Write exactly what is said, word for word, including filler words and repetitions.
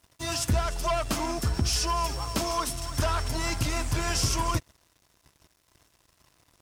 Ништяк вокруг, шум, пусть так не кипишуй.